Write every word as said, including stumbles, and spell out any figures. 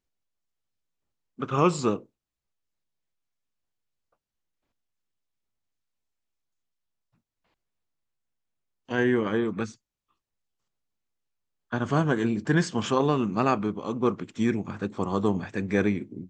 بتهزر. ايوه ايوه بس انا فاهمك، التنس ما شاء الله الملعب بيبقى اكبر بكتير ومحتاج فرهده ومحتاج جري.